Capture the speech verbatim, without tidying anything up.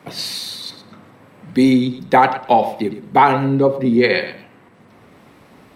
be that of the band of the air.